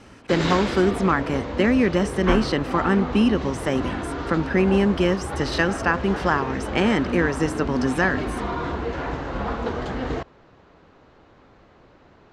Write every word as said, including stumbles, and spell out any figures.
In Whole Foods Market, they're your destination for unbeatable savings, from premium gifts to show-stopping flowers and irresistible desserts.